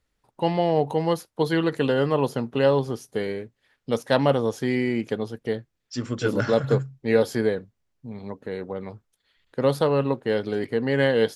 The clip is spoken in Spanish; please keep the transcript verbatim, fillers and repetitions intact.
¿Cómo, cómo es posible que le den a los empleados este las cámaras así y que no sé qué Sí de funciona. sus laptops? Y yo así de, "Mm, ok, bueno. Quiero saber lo que es". Le dije, mire,